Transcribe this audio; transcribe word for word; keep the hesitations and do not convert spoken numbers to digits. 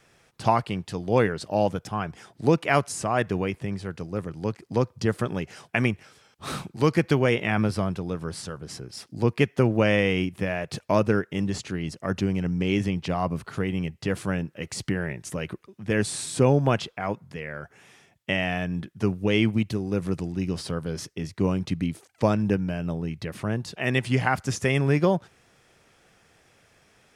talking to lawyers all the time. Look outside the way things are delivered. Look, look differently. I mean, look at the way Amazon delivers services. Look at the way that other industries are doing an amazing job of creating a different experience. Like, there's so much out there, and the way we deliver the legal service is going to be fundamentally different. And if you have to stay in legal,